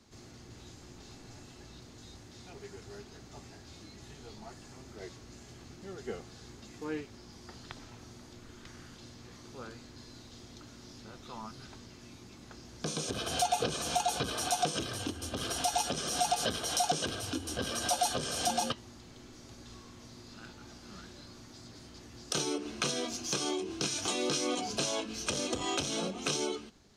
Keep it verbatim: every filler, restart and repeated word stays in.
That'll be good right there. Okay. You can see the microphone. Great. Here we go. Play. Play. That's on.